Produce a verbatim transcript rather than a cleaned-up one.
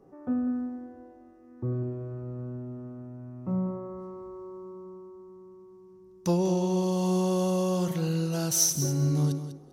Por las noches